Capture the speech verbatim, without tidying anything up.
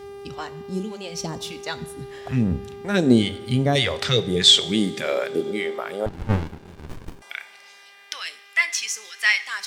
喜欢，一路念下去这样子。嗯，那你应该有特别属意的领域嘛？因为对，但其实我在大学